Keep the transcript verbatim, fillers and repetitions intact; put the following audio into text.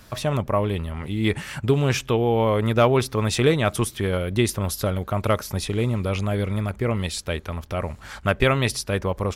по всем направлениям. И думаю, что недовольство населения, отсутствие действенного социального контракта с населением даже, наверное, не на первом месте стоит, а на втором. На первом месте стоит вопрос,